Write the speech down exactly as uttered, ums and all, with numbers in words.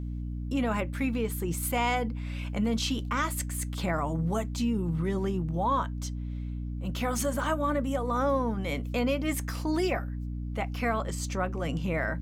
you know, had previously said. And then she asks Carol, what do you really want? And Carol says, I want to be alone. And, and it is clear that Carol is struggling here